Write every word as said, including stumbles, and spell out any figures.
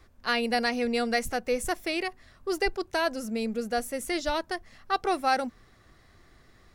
Ainda na reunião desta terça-feira, os deputados membros da C C J aprovaram